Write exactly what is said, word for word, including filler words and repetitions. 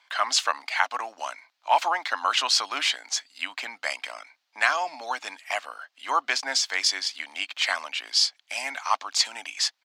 comes from Capital One, offering commercial solutions you can bank on. Now more than ever, your business faces unique challenges and opportunities.